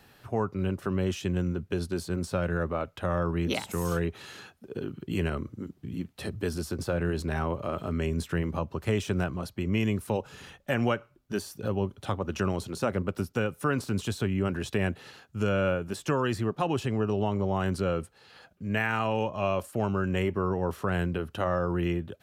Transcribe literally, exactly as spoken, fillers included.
important information in the Business Insider about Tara Reade's yes. story. Uh, you know, Business Insider is now a, a mainstream publication. That must be meaningful. And what this, uh, we'll talk about the journalist in a second, but the, the, for instance, just so you understand, the the stories he were publishing were along the lines of, now a former neighbor or friend of Tara Reade